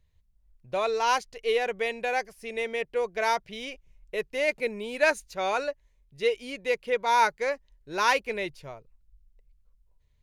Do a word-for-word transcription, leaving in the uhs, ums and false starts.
द last एयरबेंडरक cinematography एतेक नीरस छल जे ई देखेबाक लायक नहि छल।